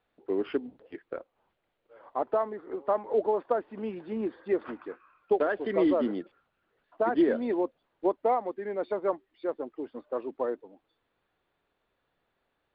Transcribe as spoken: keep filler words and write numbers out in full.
вышибать их-то. А там, там около ста семи единиц техники. ста семи единиц? ста семи, вот, вот там, вот именно сейчас я, вам, сейчас я вам точно скажу по этому.